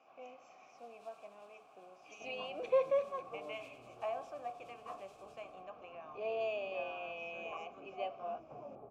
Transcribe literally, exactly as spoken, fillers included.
Yes, so Eva cannot wait to swim. swim. And then I also like it there because there's also an indoor playground. Yes, yeah, so it's easier for